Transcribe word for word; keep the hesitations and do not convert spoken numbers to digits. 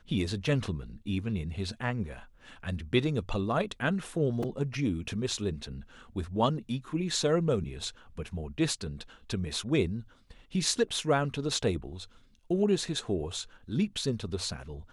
He is a gentleman even in his anger, and bidding a polite and formal adieu to Miss Linton, with one equally ceremonious but more distant to Miss Wynne, he slips round to the stables, orders his horse, leaps into the saddle,